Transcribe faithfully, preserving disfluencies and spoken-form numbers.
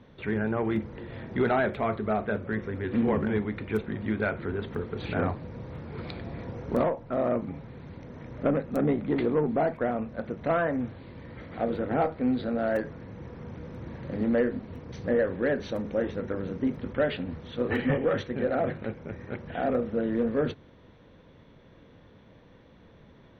I know we, you and I have talked about that briefly before. Mm-hmm. Maybe we could just review that for this purpose sure. now. Well, um, let me, let me give you a little background. At the time, I was at Hopkins, and I, and you may may have read someplace that there was a deep depression, so there's no rush to get out of, out of the university.